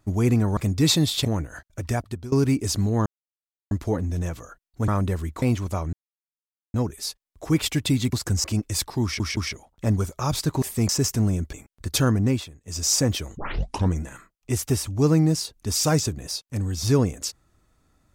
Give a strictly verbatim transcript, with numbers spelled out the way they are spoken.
Waiting around conditions change. Corner. Adaptability is more important than ever. When around every change without notice, quick strategic thinking is crucial. And with obstacle thinking consistently impinging, determination is essential. Calming them. It's this willingness, decisiveness, and resilience